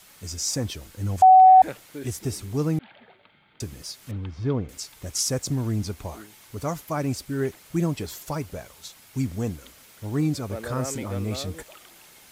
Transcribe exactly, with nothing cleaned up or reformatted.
is essential in over. It's this willingness and resilience that sets Marines apart. With our fighting spirit, we don't just fight battles, we win them. Marines are the constant our nation